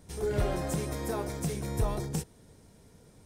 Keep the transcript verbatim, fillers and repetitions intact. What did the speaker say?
TikTok, TikTok.